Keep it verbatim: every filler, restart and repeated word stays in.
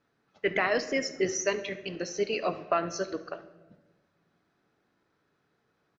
The diocese is centered in the city of Banja Luka.